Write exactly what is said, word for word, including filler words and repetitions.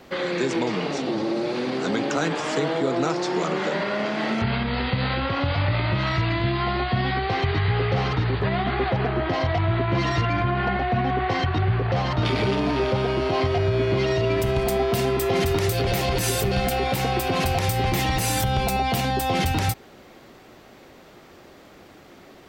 At this moment, I'm inclined to think you're not one of them.